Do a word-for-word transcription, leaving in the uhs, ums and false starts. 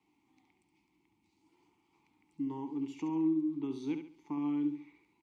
Now install the zip file